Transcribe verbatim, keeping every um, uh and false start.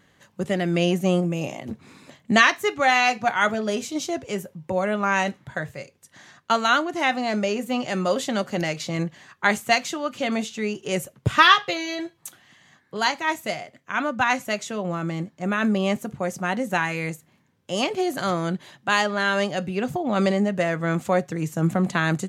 with an amazing man. Not to brag, but our relationship is borderline perfect. Along with having an amazing emotional connection, our sexual chemistry is popping. Like I said, I'm a bisexual woman, and my man supports my desires and his own by allowing a beautiful woman in the bedroom for a threesome from time to